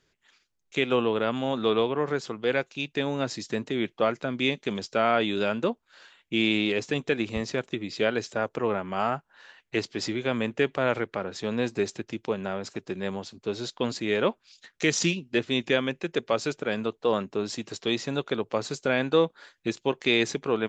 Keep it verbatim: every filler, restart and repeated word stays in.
que lo logramos, lo logro resolver aquí. Tengo un asistente virtual también que me está ayudando y esta inteligencia artificial está programada específicamente para reparaciones de este tipo de naves que tenemos. Entonces considero que sí, definitivamente te pases trayendo todo. Entonces, si te estoy diciendo que lo pases trayendo es porque ese problema